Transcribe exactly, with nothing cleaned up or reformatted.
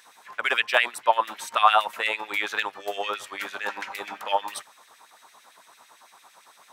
a bit of a James Bond style thing. We use it in wars, we use it in, in bombs.